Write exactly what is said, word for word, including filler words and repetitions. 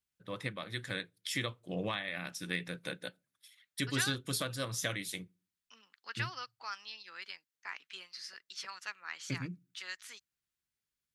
多天吧，就可能去到国外啊之类的等等，就不是不算这种小旅行。嗯，我觉得我的观念有一点改变，就是以前我在马来西亚、嗯、觉得自己